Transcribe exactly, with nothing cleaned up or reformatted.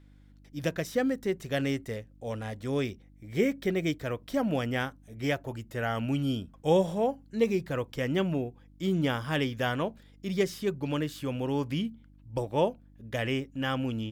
ithaka cia mĩtĩ ĩtiganĩte ona njũĩ. Gĩkĩ nĩ gĩikaro kĩa mwanya gĩa kũgitĩra munyi. Oho nĩ gĩikaro kĩa nyamũ inya harĩ ithano iria ciĩ ngumo nĩcio mũrũthi, mbogo, ngarĩ na munyi.